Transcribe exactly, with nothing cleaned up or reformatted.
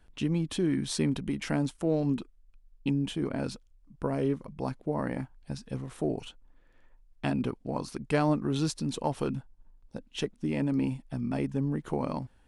Jimmy, too, seemed to be transformed into as brave a black warrior as ever fought, and it was the gallant resistance offered that checked the enemy and made them recoil.